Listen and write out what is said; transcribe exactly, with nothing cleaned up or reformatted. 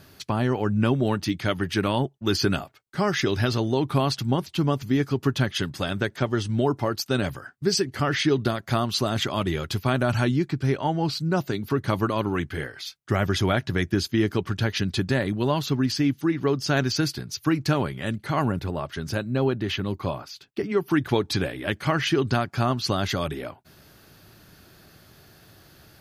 Expire or no warranty coverage at all? Listen up. CarShield has a low-cost month-to-month vehicle protection plan that covers more parts than ever. Visit carshield.com slash audio to find out how you could pay almost nothing for covered auto repairs. Drivers who activate this vehicle protection today will also receive free roadside assistance, free towing, and car rental options at no additional cost. Get your free quote today at carshield.com slash audio.